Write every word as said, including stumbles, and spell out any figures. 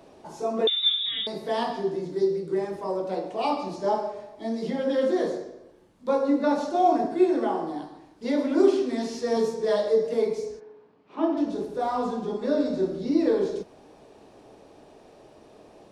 somebody manufactured these baby grandfather type clocks and stuff, and here there's this. But you've got stone and creed around that. The evolutionist says that it takes hundreds of thousands or millions of years to